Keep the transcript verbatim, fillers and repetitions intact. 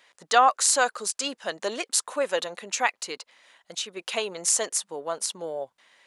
The dark circles deepened, the lips quivered and contracted, and she became insensible once more.